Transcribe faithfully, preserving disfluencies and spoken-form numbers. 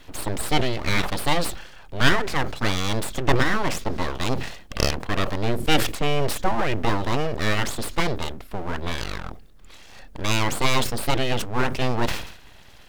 some city offices mounted plans to demolish the building and put up a new fifteen-story building are suspended for now. The mayor says the city is working with